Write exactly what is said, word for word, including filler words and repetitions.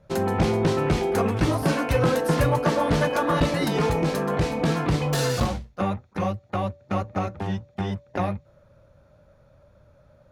歌舞伎もするけどいつでもカポン高まりでいいよ。タタタタタタキキタ